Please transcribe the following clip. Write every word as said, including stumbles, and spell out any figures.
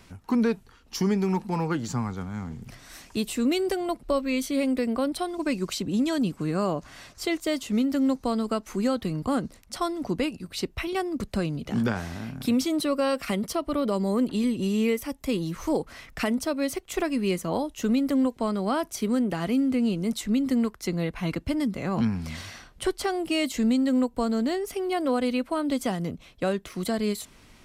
근데 주민등록번호가 이상하잖아요. 이 주민등록법이 시행된 건 천구백육십이 년이고요. 실제 주민등록번호가 부여된 건 천구백육십팔 년부터입니다. 네. 김신조가 간첩으로 넘어온 일 이일 사태 이후 간첩을 색출하기 위해서 주민등록번호와 지문 날인 등이 있는 주민등록증을 발급했는데요. 음. 초창기의 주민등록번호는 생년월일이 포함되지 않은 열두 자리의 수